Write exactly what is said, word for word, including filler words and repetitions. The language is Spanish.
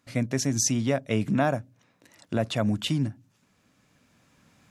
gente sencilla e ignara, la chamuchina.